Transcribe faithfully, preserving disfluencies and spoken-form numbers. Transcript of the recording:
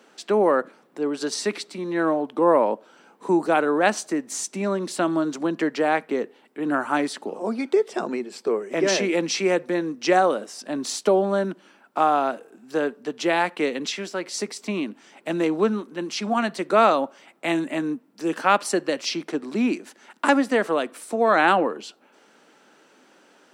store, there was a sixteen-year-old girl who got arrested stealing someone's winter jacket in her high school. Oh, you did tell me the story. And yeah. she and she had been jealous and stolen uh, the the jacket, and she was like sixteen. And they wouldn't. Then she wanted to go, and and the cops said that she could leave. I was there for like four hours.